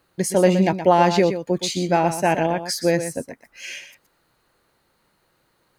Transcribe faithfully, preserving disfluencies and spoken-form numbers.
kdy se leží na pláži, odpočívá se a relaxuje se. Tak